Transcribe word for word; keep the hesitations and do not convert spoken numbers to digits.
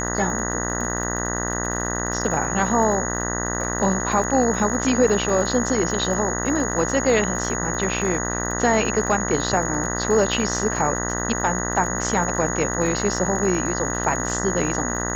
这样子，是吧？然后我毫不毫不忌讳的说，甚至有些时候，因为我这个人很喜欢，就是在一个观点上啊，除了去思考一般当下的观点，我有些时候会有一种反思的一种